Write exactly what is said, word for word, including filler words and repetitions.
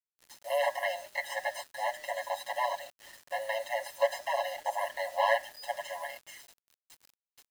The airplane exhibits good chemical stability and maintains flexibility over a wide temperature range.